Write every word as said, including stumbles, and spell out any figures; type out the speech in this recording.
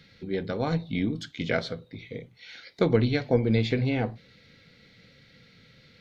यह दवा यूज की जा सकती है। तो बढ़िया कॉम्बिनेशन है। आप